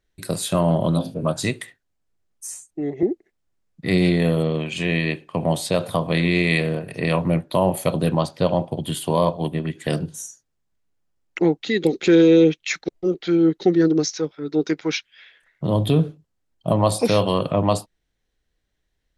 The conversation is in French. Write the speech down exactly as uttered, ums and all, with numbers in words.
application en informatique Mhm. et euh, j'ai commencé à travailler euh, et en même temps faire des masters en cours du soir ou des week-ends. Ok, donc euh, tu comptes euh, combien de masters euh, dans tes poches? En deux, un Ouf, master, euh, un master